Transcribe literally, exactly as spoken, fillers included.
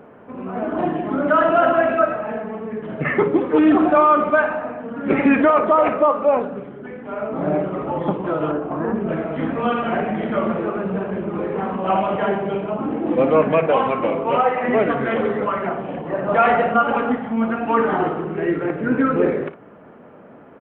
He's got time to stop there. Mandor, mandor, mandor. Guys, it's not about the food and water.